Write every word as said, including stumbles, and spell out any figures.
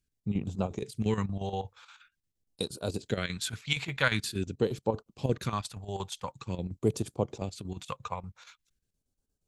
Newton's Nuggets more and more it's, as it's growing. So if you could go to the British Podcast Awards dot com, British Podcast Awards dot com,